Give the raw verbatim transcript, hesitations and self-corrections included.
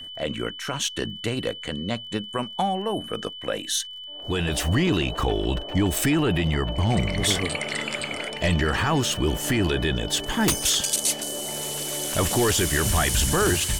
and your trusted data connected from all over the place. When it's really cold, you'll feel it in your bones, and your house will feel it in its pipes. Of course, if your pipes burst,